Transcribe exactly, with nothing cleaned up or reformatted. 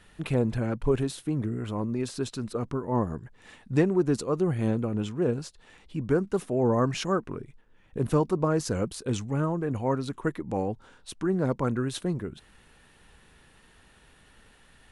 Cantab put his fingers on the assistant's upper arm. Then, with his other hand on his wrist, he bent the forearm sharply and felt the biceps, as round and hard as a cricket ball, spring up under his fingers.